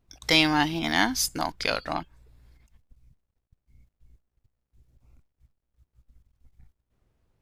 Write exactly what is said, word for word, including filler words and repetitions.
¿Te imaginas? No, qué horror.